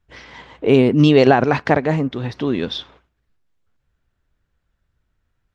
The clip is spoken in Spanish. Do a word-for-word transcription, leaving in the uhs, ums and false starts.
eh, nivelar las cargas en tus estudios.